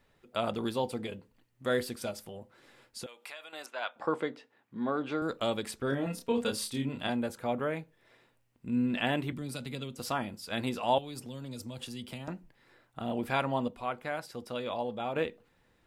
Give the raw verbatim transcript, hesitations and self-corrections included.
Uh, the results are good. Very successful. So Kevin is that perfect merger of experience, both as student and as cadre. And he brings that together with the science. And he's always learning as much as he can. Uh, we've had him on the podcast. He'll tell you all about it.